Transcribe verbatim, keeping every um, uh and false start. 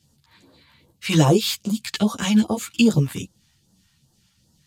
Vielleicht liegt auch eine auf ihrem Weg.